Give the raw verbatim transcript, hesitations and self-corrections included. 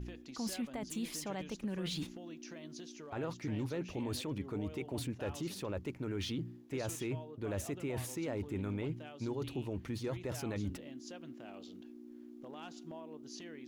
consultatif sur la technologie. Alors qu'une nouvelle promotion du Comité consultatif sur la technologie, T A C, de la C T F C a été nommée, nous retrouvons plusieurs personnalités.